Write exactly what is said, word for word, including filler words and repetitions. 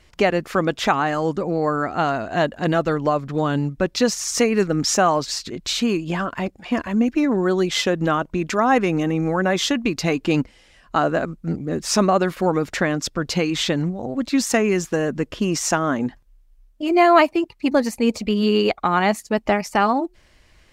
get it from a child or uh, a, another loved one, but just say to themselves, gee, yeah, I, I maybe really should not be driving anymore, and I should be taking uh, the, some other form of transportation. What would you say is the, the key sign? You know, I think people just need to be honest with themselves